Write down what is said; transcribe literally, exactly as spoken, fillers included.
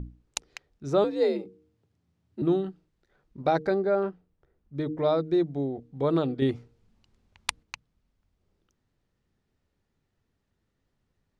Janvier nu bakanga be kula be bu bonande.